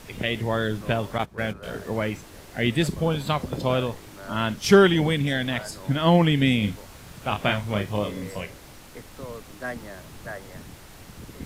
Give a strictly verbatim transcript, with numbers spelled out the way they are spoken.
Cage Warriors belt wrapped around your waist. Are you disappointed it's not for the title? And surely a win here next can only mean that bounce away title in the fight.